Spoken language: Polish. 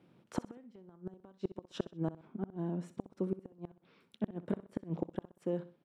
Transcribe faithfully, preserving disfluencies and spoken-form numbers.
co będzie nam najbardziej potrzebne z punktu widzenia pracy, rynku pracy